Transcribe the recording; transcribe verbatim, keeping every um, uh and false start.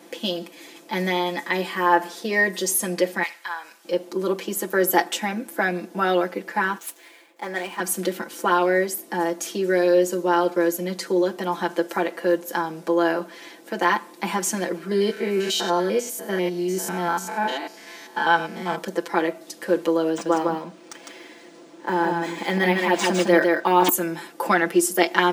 pink. And then I have here just some different, um, a little piece of rosette trim from Wild Orchid Crafts. And then I have some different flowers, a tea rose, a wild rose, and a tulip. And I'll have the product codes um, below for that. I have some that Rouge Chalice that I use on my last project. Um, and I'll put the product code below as well. Um, and then I have some of their awesome corner pieces. I